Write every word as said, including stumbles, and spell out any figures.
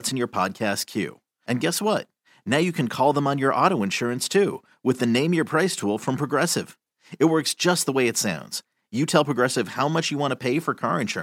in your podcast queue. And guess what? Now you can call them on your auto insurance too with the Name Your Price tool from Progressive. It works just the way it sounds. You tell Progressive how much you want to pay for car insurance,